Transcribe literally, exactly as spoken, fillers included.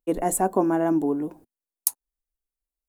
e sacco mar ombulu.